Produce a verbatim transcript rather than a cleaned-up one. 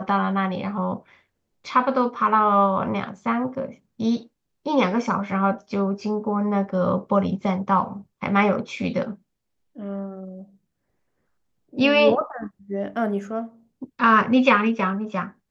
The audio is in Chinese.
到了那里，然后差不多爬了两三个一一两个小时，然后就经过那个玻璃栈道，还蛮有趣的。嗯，因为我感觉，嗯，你说。啊，你讲，你讲，你讲。